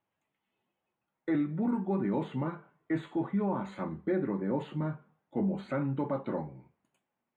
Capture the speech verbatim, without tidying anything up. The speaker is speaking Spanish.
El burgo de Osma escogió a San Pedro de Osma como santo patrón.